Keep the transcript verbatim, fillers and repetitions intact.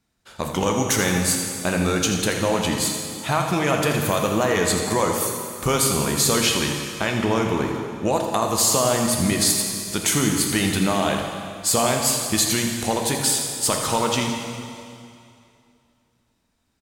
of global trends and emergent technologies. How can we identify the layers of growth, personally, socially, and globally? What are the signs missed, the truths being denied? Science, history, politics, psychology,